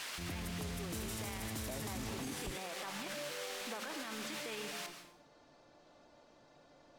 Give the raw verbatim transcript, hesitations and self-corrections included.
Mang chung tuổi đi xa là chiếm tỷ lệ cao nhất vào các năm trước đây.